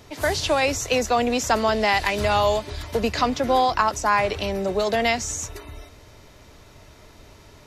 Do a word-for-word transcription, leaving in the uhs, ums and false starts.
My first choice is going to be someone that I know will be comfortable outside in the wilderness.